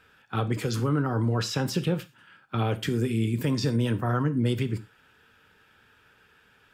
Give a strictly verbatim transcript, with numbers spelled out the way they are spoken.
uh, because women are more sensitive uh, to the things in the environment, maybe